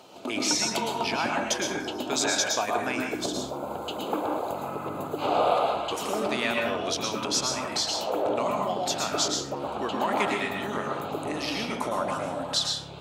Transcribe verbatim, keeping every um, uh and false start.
A single giant tooth possessed by the maze. Before the animal was known to science, narwhal tusks were marketed in Europe as unicorn horns.